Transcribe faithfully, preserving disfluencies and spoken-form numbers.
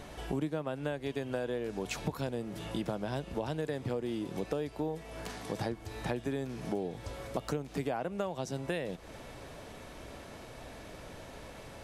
우리가 만나게 된 날을 뭐 축복하는 이 밤에 한, 뭐 하늘엔 별이 뭐 떠 있고 뭐 달 달들은 뭐 막 그런 되게 아름다운 가사인데